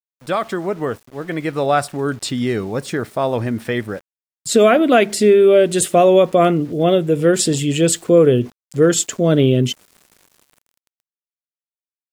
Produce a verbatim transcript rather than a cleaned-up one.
Doctor Woodworth, we're going to give the last word to you. What's your follow him favorite? So I would like to uh, just follow up on one of the verses you just quoted, verse twenty. And